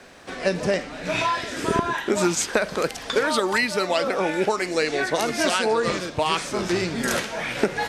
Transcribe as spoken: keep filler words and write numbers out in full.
And take. This is there's a reason why there are warning labels on I'm the sides of those boxes. From being here.